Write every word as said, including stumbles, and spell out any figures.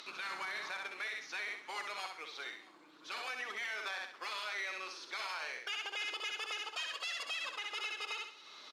Airways have been made safe for democracy. So when you hear that cry in the sky,